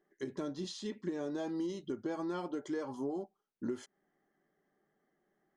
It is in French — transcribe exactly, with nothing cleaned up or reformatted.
est un disciple et un ami de Bernard de Clairvaux, le